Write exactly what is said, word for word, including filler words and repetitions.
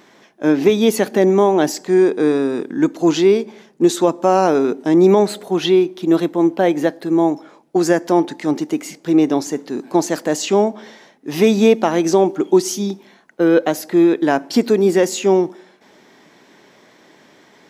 Euh, veiller certainement à ce que euh, le projet ne soit pas euh, un immense projet qui ne réponde pas exactement aux attentes qui ont été exprimées dans cette concertation. Veiller, par exemple, aussi euh, à ce que la piétonisation